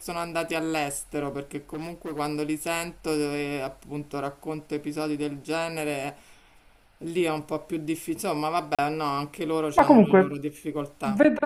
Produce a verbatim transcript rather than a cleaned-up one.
sono andati all'estero, perché comunque quando li sento e appunto racconto episodi del genere, lì è un po' più difficile. Insomma, vabbè, no, anche loro Ma hanno le comunque, loro difficoltà. vedrà